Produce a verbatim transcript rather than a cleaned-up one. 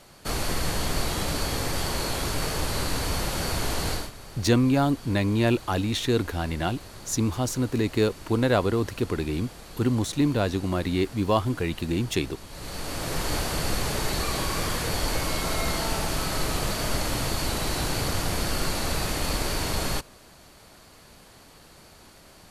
ജംയാങ് നംഗ്യാൽ അലി ഷേർ ഖാനിനാൽ സിംഹാസനത്തിലേക്ക് പുനരവരോധിക്കപ്പെടുകയും ഒരു മുസ്ലീം രാജകുമാരിയെ വിവാഹം കഴിക്കുകയും ചെയ്തു.